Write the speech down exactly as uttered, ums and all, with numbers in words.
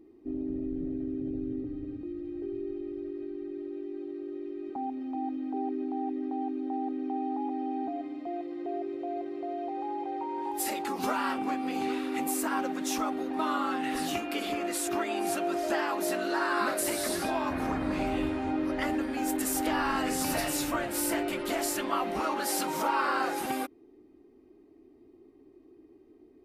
Take a ride with me inside of a troubled mind. You can hear the screams of a thousand lives. Now take a walk with me where enemies disguise. Best friends second guessing my will to survive.